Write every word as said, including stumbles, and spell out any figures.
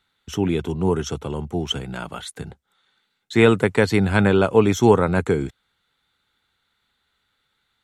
suljetun nuorisotalon puuseinää vasten. Sieltä käsin hänellä oli suora näköyhteys.